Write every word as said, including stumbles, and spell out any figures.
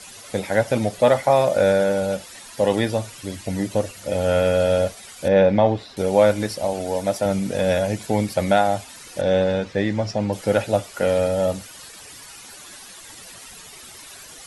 في الحاجات المقترحة، آه، ترابيزة للكمبيوتر، آه، آه، ماوس وايرلس، أو مثلا آه، هيدفون سماعة. آه، تلاقيه مثلا مقترح لك آه،